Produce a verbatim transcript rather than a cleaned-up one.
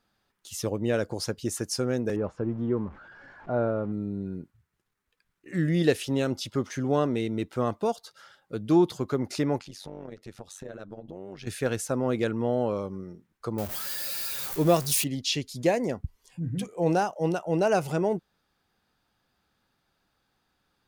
qui s'est remis à la course à pied cette semaine d'ailleurs. Salut Guillaume. Euh, lui, il a fini un petit peu plus loin, mais, mais peu importe. D'autres, comme Clément Clisson, étaient forcés à l'abandon. J'ai fait récemment également euh, comment Omar Di Felice qui gagne. Mm-hmm. On a, on a, on a là vraiment